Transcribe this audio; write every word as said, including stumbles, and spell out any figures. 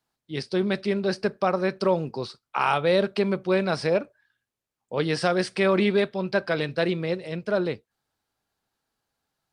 y estoy metiendo este par de troncos a ver qué me pueden hacer. Oye, ¿sabes qué, Oribe? Ponte a calentar y me, éntrale.